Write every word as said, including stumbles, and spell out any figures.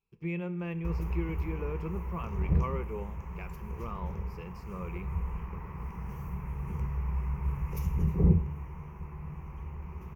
There's been a manual security alert on the primary corridor, Captain Growl said slowly.